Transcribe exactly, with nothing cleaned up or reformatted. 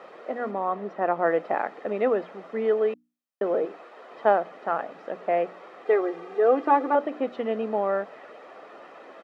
and her mom who's had a heart attack. I mean, it was really, really tough times, okay? There was no talk about the kitchen anymore.